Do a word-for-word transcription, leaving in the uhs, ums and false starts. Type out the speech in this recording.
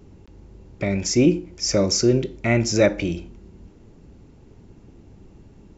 Pansy Selsun and Zappy